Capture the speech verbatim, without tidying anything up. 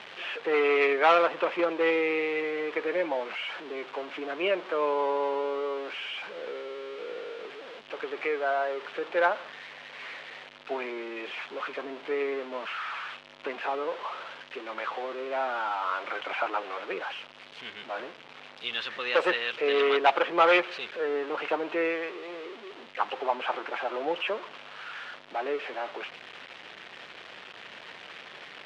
Eh, dada la situación de, que tenemos de confinamientos, eh, toques de queda, etcétera, pues lógicamente hemos pensado que lo mejor era retrasarla unos días, uh-huh. ¿vale? Y no se podía Entonces, hacer... Eh, la próxima vez, sí. eh, lógicamente, eh, tampoco vamos a retrasarlo mucho, ¿vale? Será cuestión